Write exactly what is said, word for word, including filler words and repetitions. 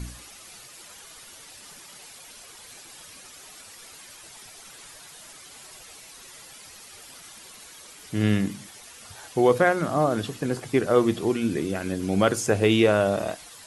امم هو فعلا اه انا شفت ناس كتير قوي بتقول يعني الممارسة هي